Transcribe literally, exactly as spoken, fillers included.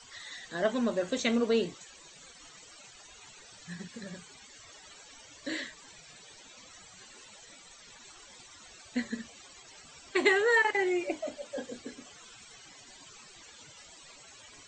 اعرفهم ما بيعرفوش يعملوا بيض. يا ماري